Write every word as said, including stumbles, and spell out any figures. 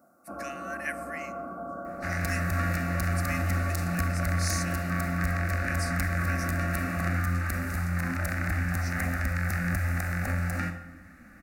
God, every thing that's made in your image and likeness, every soul that's here present.